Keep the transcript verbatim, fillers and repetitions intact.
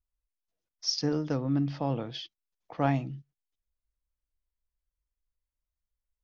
Still the woman follows, crying.